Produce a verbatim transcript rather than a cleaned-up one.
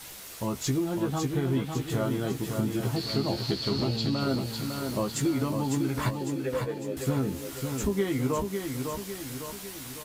어, 지금 현재 어, 상태에서 입국 제한이나 입국 금지를 할 필요는 없겠죠. 그렇지만, 그렇지만 어, 지금 이런 부분들이 같은 초기에 유럽, 유럽